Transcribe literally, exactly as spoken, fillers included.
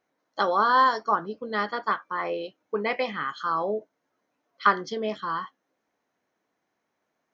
แต่ว่าก่อนที่คุณน้าจะจากไป คุณได้ไปหาเขาทันใช่ไหมคะ?